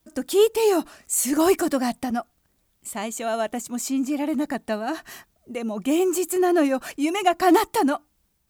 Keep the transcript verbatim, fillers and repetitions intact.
と聞いてよ、すごいことがあったの。最初は私も信じられなかったわ。でも現実なのよ。夢が叶ったの。